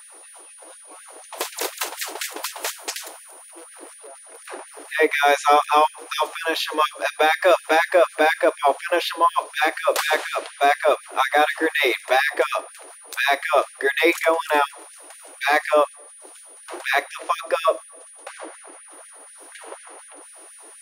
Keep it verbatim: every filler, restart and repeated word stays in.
Hey guys, I'll, I'll, I'll finish them up. Back up, back up, back up. I'll finish them off. Back up, back up, back up. I got a grenade. Back up, back up. Grenade going out. Back up. Back the fuck up.